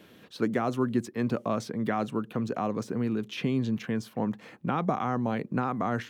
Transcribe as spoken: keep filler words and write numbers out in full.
so that God's word gets into us and God's word comes out of us and we live changed and transformed, not by our might, not by our strength,